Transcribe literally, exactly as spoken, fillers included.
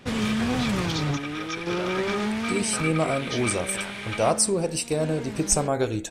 Ich nehme an O-Saft. Und dazu hätte ich gerne die Pizza Margherita.